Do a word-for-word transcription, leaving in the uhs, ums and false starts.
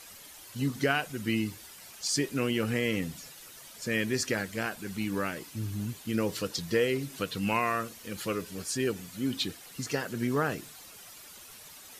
you got to be sitting on your hands saying this guy got to be right. Mm-hmm. You know, for today, for tomorrow, and for the foreseeable future, he's got to be right.